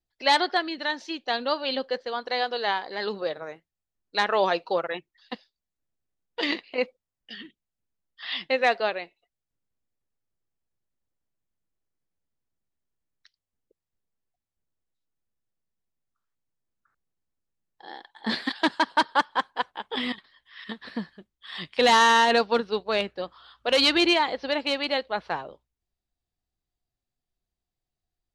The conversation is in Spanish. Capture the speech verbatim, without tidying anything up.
Claro, también transitan, ¿no? Y los que se van entregando la, la luz verde, la roja y corren. Esa corre. Claro, por supuesto. Pero yo diría, supieras que yo diría el pasado.